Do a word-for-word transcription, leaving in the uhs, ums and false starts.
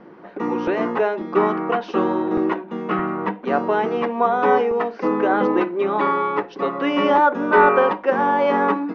Уже как год прошел, я понимаю с каждым днем, что ты одна такая.